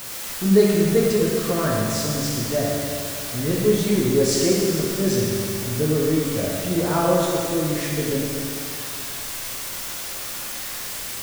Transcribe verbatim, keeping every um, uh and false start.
whom they convicted of crime and sentenced to death. And it was you who escaped from the prison of Billerica a few hours before you should have been